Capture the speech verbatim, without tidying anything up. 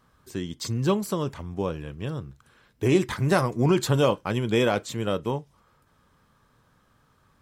그래서 이 진정성을 담보하려면 내일 당장 오늘 저녁 아니면 내일 아침이라도